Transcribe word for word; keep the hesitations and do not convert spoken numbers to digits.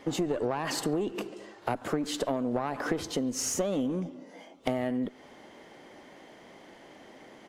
I told you that last week I preached on why Christians sing, and